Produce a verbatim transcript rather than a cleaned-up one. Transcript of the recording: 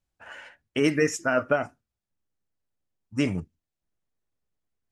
ed è stata, dimmi.